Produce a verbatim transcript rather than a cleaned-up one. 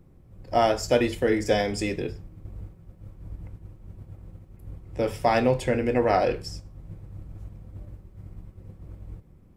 uh, studies for exams either. The final tournament arrives.